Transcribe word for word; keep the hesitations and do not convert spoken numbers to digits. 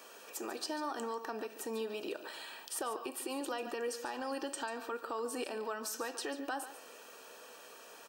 to my channel and welcome back to a new video. So it seems like there is finally the time for cozy and warm sweatshirts, but